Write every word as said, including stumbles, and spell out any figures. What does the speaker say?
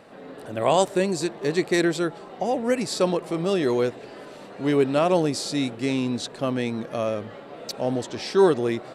and they're all things that educators are already somewhat familiar with, we would not only see gains coming uh, almost assuredly